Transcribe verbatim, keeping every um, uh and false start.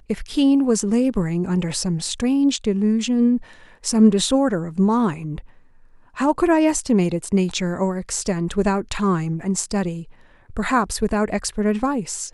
If Keene was laboring under some strange delusion, some disorder of mind, how could I estimate its nature or extent without time and study, perhaps without expert advice?